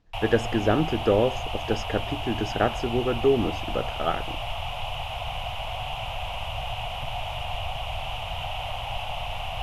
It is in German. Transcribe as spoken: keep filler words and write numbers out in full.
wird das gesamte Dorf auf das Kapitel des Ratzeburger Domes übertragen.